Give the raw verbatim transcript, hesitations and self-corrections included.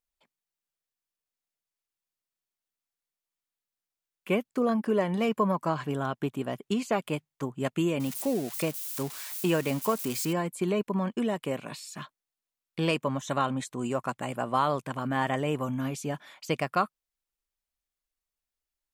Kettulan kylän leipomokahvilaa pitivät isä Kettu ja pieni Kuu Kettu, joiden koti sijaitsi leipomon yläkerrassa. Leipomossa valmistui joka päivä valtava määrä leivonnaisia sekä kaksi